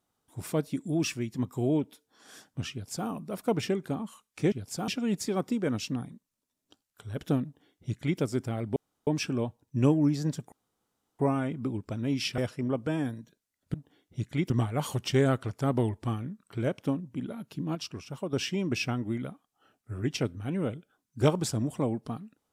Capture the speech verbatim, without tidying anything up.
תקופת ייאוש והתמכרות, מה שיצר דווקא בשל כך קשר יצירתי בין השניים. קלפטון הקליט אז את האלבום שלו No Reason to Cry באולפני שייכים לבנד. הקליט במהלך חודשי ההקלטה באולפן, קלפטון בילה כמעט שלושה חודשים בשנגרילה, וריצ'רד מנואל גר בסמוך לאולפן.